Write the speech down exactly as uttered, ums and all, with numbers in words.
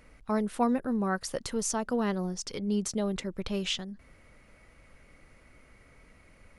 Our informant remarks that to a psychoanalyst it needs no interpretation.